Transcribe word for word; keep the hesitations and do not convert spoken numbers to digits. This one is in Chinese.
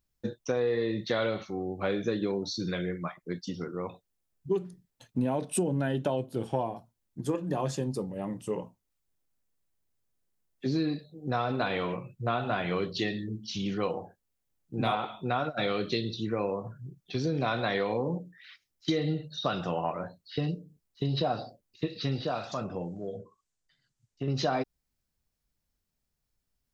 在家乐福还是在优势那边买个鸡腿肉？如果你要做那一道的话，你说你要先怎么样做？就是拿奶油拿奶油煎鸡肉，拿拿奶油煎鸡肉，就是拿奶油煎蒜头好了，先先下先先下蒜头末，先下